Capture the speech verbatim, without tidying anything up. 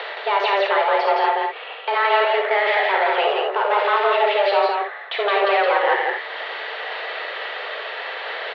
Yeah, it's really my voice over. And I am prepared for everything but my father's refusal to my dear mother.